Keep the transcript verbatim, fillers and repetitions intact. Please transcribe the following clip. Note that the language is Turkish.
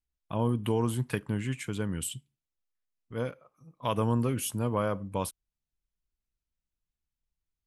Ama doğru düzgün teknolojiyi çözemiyorsun. Ve adamın da üstüne bayağı bir baskı.